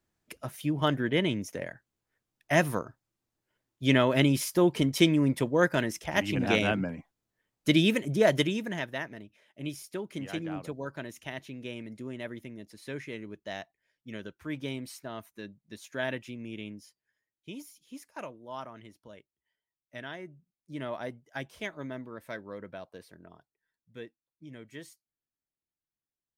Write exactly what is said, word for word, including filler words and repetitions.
a few hundred innings there ever, you know, and he's still continuing to work on his catching game. Did he even have that many? Did he even, yeah, did he even have that many? And he's still continuing yeah, to it. work on his catching game and doing everything that's associated with that. You know, the pregame stuff, the, the strategy meetings. He's, he's got a lot on his plate. And I, you know, I, I can't remember if I wrote about this or not, but, you know, just